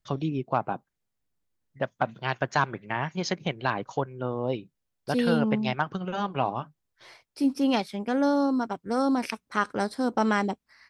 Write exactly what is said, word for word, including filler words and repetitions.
เขาดีกว่าแบบแบบแบบงานประจำอีกนะเนี่ยฉันเห็นหลายคนเลยแล้วเธอจริงเป็นไงบ้างเพิ่งเริ่มเหรอจริงๆอ่ะฉันก็เริ่มมาแบบเริ่มมาสักพักแล้วเธอประมาณแบบ